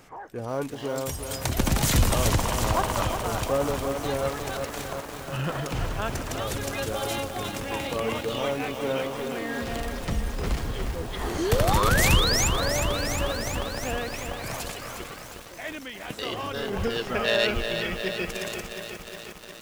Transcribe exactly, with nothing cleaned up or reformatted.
Behind us now. Oh, in front of us now. Behind us now. Enemy has the